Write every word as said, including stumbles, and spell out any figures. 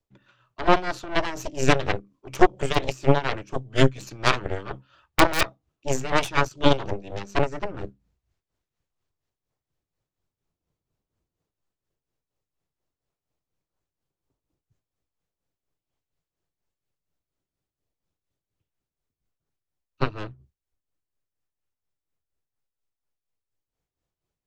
Ama ondan sonra nedense izlemedim. Çok güzel isimler veriyor. Çok büyük isimler veriyor. Ama izleme şansım olmadı diyeyim. Sen izledin mi? Hı hı.